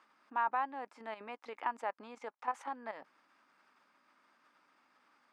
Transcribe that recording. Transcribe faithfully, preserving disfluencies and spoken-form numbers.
माबानो दिनै मेट्रिक आनजादनि जोबथा साननो?